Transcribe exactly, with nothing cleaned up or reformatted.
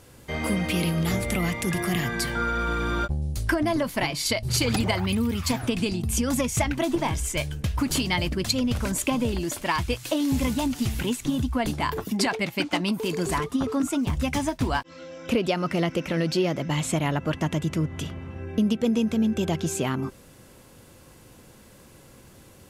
Compiere un altro atto di coraggio. Con HelloFresh, scegli dal menù ricette deliziose e sempre diverse. Cucina le tue cene con schede illustrate e ingredienti freschi e di qualità, già perfettamente dosati e consegnati a casa tua. Crediamo che la tecnologia debba essere alla portata di tutti, indipendentemente da chi siamo.